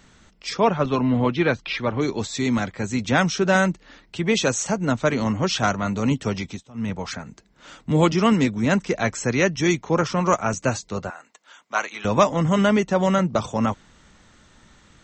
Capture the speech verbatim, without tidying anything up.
چهار هزار مهاجر از کشورهای آسیای مرکزی جمع شدند که بیش از صد نفر آنها شهروندانی تاجیکستان می باشند. مهاجران می گویند که اکثریت جای کارشان را از دست دادند. بر علاوه آنها نمی توانند به خانه